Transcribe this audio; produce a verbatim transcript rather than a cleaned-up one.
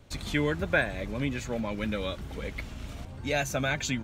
Secured the bag. Let me just roll my window up quick. Yes, I'm actually